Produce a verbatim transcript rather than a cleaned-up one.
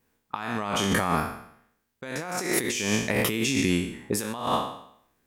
I'm Rajan Khan. Fantastic Fiction at K G B is a mob.